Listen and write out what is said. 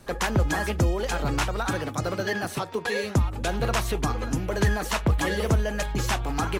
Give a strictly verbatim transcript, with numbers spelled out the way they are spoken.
පැන්න මගේ ඩෝලේ අර නටවලා අරගෙන පදවල දෙන්න සතුටේ බන්දර පස්සේ බං නුඹට දෙන්න සප්ප කෙල්ලවල නැති සප්ප මගේ